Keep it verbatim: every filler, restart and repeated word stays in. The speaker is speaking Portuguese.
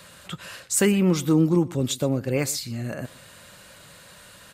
Saímos de um grupo onde estão a Grécia,